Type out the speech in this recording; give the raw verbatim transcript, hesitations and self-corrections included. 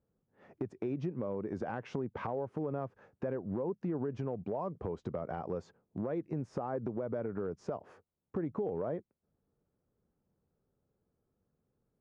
Its agent mode is actually powerful enough that it wrote the original blog post about Atlas right inside the web editor itself. Pretty cool, right?